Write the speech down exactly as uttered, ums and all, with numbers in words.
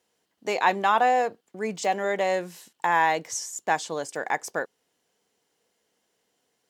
They, I'm not a regenerative ag specialist or expert.